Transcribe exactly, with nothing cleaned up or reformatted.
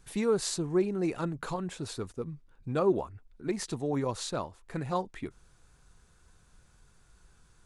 Few are serenely unconscious of them. No one, least of all yourself, can help you.